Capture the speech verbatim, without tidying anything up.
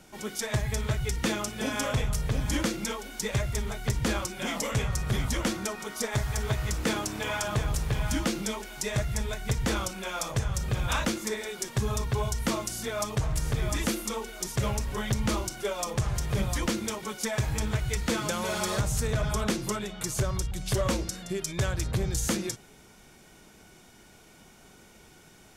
But you're acting like it down now. You know you're acting like it down now. You know but you're acting like it down now. You know you're acting like it down now. I tear the club up, fuck show. This flow is gon' bring more dough. You know but you're acting like it down now. Now I say I run it, run it, cause I'm in control. Hypnotic Hennessy.